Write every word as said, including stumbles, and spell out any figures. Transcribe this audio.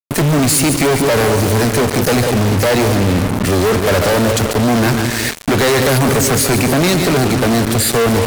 Este municipio, para los diferentes hospitales comunitarios en rigor para toda nuestra comuna, lo que hay acá es un refuerzo de equipamientos. Los equipamientos son